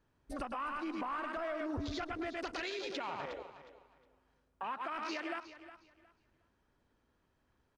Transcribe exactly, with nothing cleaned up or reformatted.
सदा की बारगाह उलूहियत में तकरीम क्या है? आका की अल्लाह